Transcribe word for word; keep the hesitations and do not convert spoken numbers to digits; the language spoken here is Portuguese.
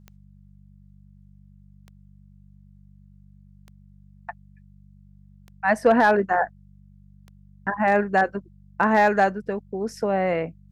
Mas sua realidade, a realidade, do- a realidade do teu curso é